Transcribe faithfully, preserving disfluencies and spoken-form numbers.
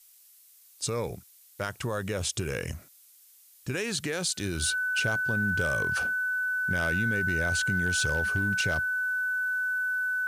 So, back to our guest today. Today's guest is Chaplain Dove. Now, you may be asking yourself who Chap...